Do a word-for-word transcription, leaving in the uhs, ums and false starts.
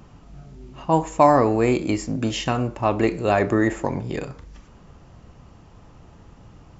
How Far away IS Bishan Public Library from here